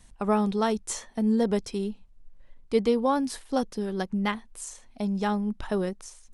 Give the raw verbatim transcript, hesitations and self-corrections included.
around light and liberty, did they once flutter like gnats and young poets